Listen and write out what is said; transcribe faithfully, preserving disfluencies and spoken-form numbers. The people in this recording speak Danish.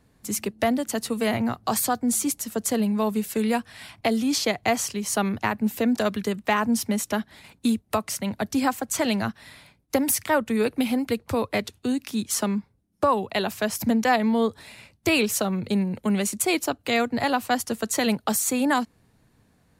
bandetatoveringer, og så den sidste fortælling, hvor vi følger Alicia Ashley, som er den femdobbelte verdensmester i boksning. Og de her fortællinger, dem skrev du jo ikke med henblik på at udgive som bog allerførst, men derimod dels som en universitetsopgave, den allerførste fortælling, og senere